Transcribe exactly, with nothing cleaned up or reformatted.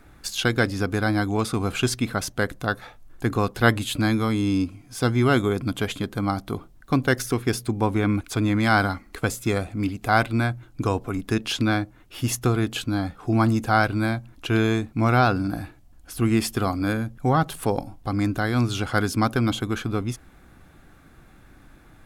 strzegać zabierania głosu we wszystkich aspektach tego tragicznego i zawiłego jednocześnie tematu. Kontekstów jest tu bowiem co niemiara. Kwestie militarne, geopolityczne, historyczne, humanitarne czy moralne. Z drugiej strony łatwo, pamiętając, że charyzmatem naszego środowiska